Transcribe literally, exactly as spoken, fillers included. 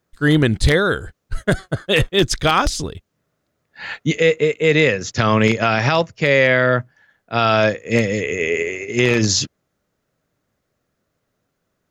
scream in terror. It's costly. It, it, it is, Tony. Uh, healthcare uh, is